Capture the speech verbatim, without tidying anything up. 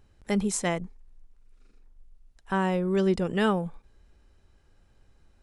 Then he said, "I really don't know."